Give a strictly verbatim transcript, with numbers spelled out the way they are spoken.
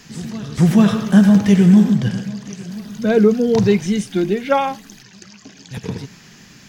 Pouvoir inventer le monde. Mais le monde existe déjà.